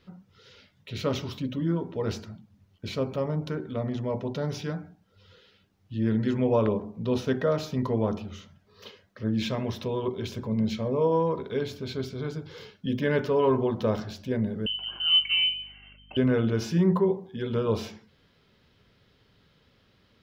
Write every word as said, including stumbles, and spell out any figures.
que se ha sustituido por esta. Exactamente la misma potencia y el mismo valor, doce K, cinco vatios. Revisamos todo este condensador, este, este, este, y tiene todos los voltajes. Tiene, tiene el de cinco y el de doce.